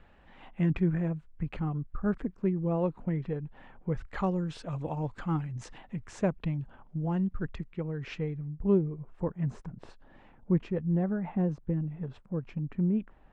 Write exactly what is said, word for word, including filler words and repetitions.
and to have become perfectly well acquainted with colors of all kinds, excepting one particular shade of blue, for instance, which it never has been his fortune to meet.